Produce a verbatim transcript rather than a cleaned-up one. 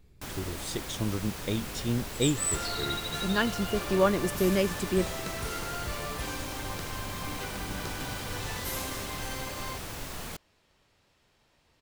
total of six hundred eighteen acres buried. In nineteen fifty-one it was donated to be a